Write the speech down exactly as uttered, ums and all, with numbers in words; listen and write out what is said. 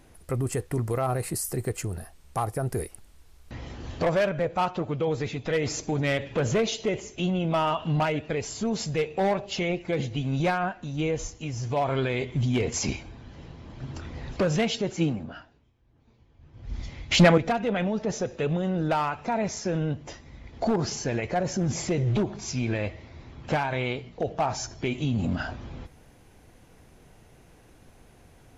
produce tulburare și stricăciune. Partea întâi. Proverbe patru cu douăzeci și trei spune: păzește-ți inima mai presus de orice, căci din ea ies izvoarele vieții. Păzește-ți inima. Și ne-am uitat de mai multe săptămâni la care sunt cursele, care sunt seducțiile care o pasc pe inimă.